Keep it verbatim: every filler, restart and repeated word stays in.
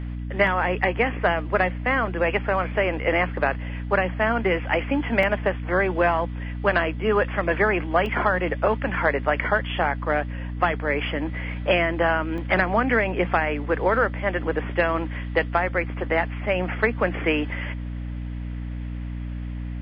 Now, I, I guess um, what I found, I guess I want to say and, and ask about, what I found is I seem to manifest very well when I do it from a very lighthearted, open-hearted, like heart chakra vibration. And um, and I'm wondering if I would order a pendant with a stone that vibrates to that same frequency,